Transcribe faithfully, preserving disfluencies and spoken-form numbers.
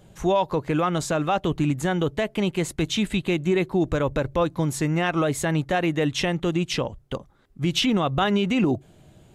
Fuoco che lo hanno salvato utilizzando tecniche specifiche di recupero per poi consegnarlo ai sanitari del centodiciotto. Vicino a Bagni di Lucca